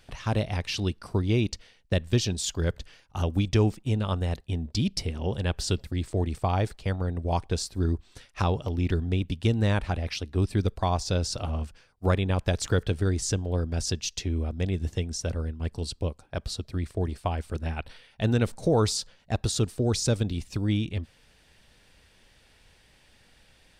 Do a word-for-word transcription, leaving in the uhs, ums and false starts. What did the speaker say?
how to actually create that vision script. Uh, we dove in on that in detail in episode three forty-five. Cameron walked us through how a leader may begin that, how to actually go through the process of writing out that script, a very similar message to uh, many of the things that are in Michael's book, episode three forty-five for that. And then, of course, episode four seventy-three,